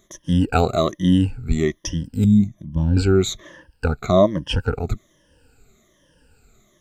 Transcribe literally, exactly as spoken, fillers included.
E L L E V A T E advisors dot com, and check out all the